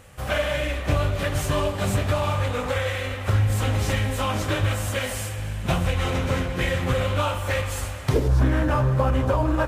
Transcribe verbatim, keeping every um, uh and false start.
Hey, blood can smoke a cigar in the rain. Some shit touch nemesis. Nothing on root beer will not fix. Cheer up, buddy, don't let